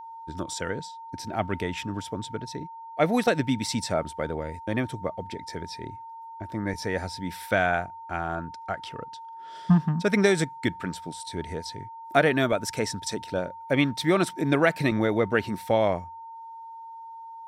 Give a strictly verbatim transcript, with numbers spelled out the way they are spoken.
is not serious. It's an abrogation of responsibility. I've always liked the B B C terms, by the way. They never talk about objectivity. I think they say it has to be fair and accurate. Mm-hmm. So I think those are good principles to adhere to. I don't know about this case in particular. I mean, to be honest, in The Reckoning, we're, we're breaking far